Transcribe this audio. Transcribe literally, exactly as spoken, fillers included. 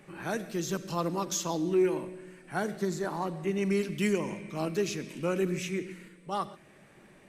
Herkese parmak sallıyor. Herkese haddini bil diyor. Kardeşim böyle bir şey. Bak